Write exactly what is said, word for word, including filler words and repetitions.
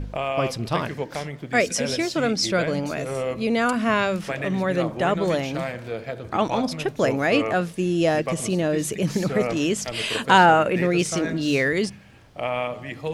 uh, quite some time. Thank you for coming to this All right, so L S C here's what I'm struggling event. with. Uh, you now have a more than doubling, almost tripling, of, right, uh, of the uh, casinos in the Northeast uh, in recent science. years. Uh, we